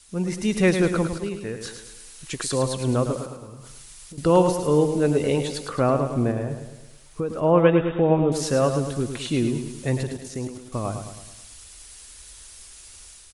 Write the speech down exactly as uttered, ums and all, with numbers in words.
When these details were completed, which exhausted another hour, the door was opened and the anxious crowd of men, who had already formed themselves into a queue, entered its single file.